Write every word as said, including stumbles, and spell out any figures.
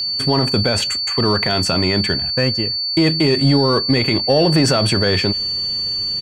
one of the best Twitter accounts on the internet. Thank you. It, it, you're making all of these observations.